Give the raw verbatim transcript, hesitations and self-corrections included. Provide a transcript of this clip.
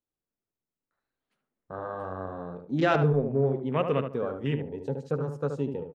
ああ、いや、でももう今となっては Wii もめちゃくちゃ懐かしいけど。